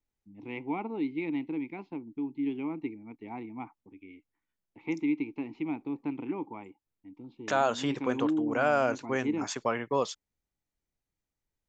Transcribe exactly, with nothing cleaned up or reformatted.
Me resguardo y llegan a entrar a mi casa, me pego un tiro yo antes que me mate a alguien más, porque la gente, viste, que está encima, todos están re locos ahí. Entonces, Claro, no sí, te dejan pueden luz, torturar, no te pueden cualquiera. hacer cualquier cosa.